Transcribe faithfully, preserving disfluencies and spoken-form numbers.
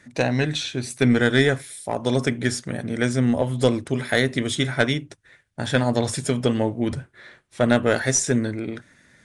بتعملش استمرارية في عضلات الجسم، يعني لازم أفضل طول حياتي بشيل حديد عشان عضلاتي تفضل موجودة. فأنا بحس إن